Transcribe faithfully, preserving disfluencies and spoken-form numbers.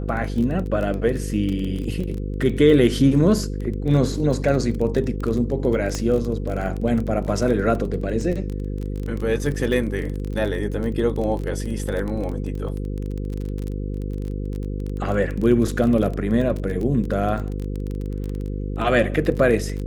página para ver si qué, qué elegimos, unos, unos casos hipotéticos un poco graciosos para, bueno, para pasar el rato, ¿te parece? Me parece excelente. Dale, yo también quiero como que así distraerme un momentito. A ver, voy buscando la primera pregunta. A ver, ¿qué te parece?